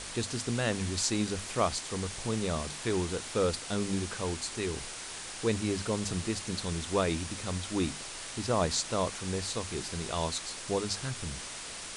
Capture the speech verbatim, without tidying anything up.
just as the man who receives a thrust from a poignard feels at first only the cold steel. When he has gone some distance on his way, he becomes weak. His eyes start from their sockets and he asks, what has happened?